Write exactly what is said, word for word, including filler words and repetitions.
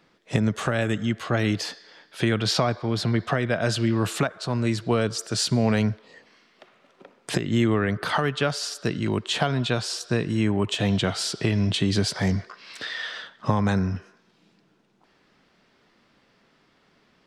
in the prayer that you prayed for your disciples. And we pray that as we reflect on these words this morning, that you will encourage us, that you will challenge us, that you will change us in Jesus' name. Amen.